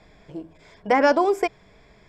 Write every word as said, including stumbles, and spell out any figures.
देहरादून से